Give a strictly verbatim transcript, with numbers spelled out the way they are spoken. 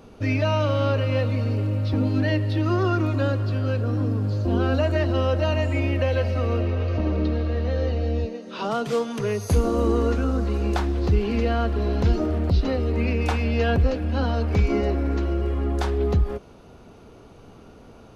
ಹಾಗೊಮ್ಮೆ ತೋರು ನೀ ಸಿಹಿಯಾದ ಅಚ್ಚರಿ ಅದಕ್ಕಾಗಿಯೇ